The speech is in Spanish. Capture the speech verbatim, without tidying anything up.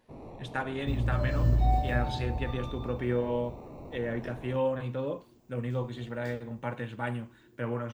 está bien y está ameno. Y en la residencia tienes tu propio eh, habitación y todo. Lo único que sí es verdad que compartes baño. Pero bueno,